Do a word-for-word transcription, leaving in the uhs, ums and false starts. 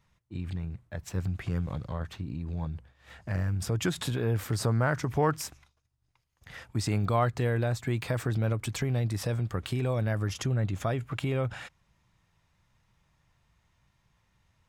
evening at seven p.m. on R T E one. Um, so just to, uh, for some March reports, we see in Gart there last week, heifers made up to three ninety-seven per kilo and averaged two ninety-five per kilo.